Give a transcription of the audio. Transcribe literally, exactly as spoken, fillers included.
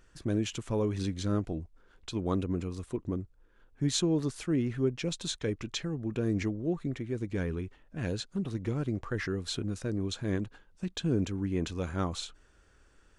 managed to follow his example, to the wonderment of the footman, who saw the three who had just escaped a terrible danger walking together gaily as, under the guiding pressure of Sir Nathaniel's hand, they turned to re-enter the house.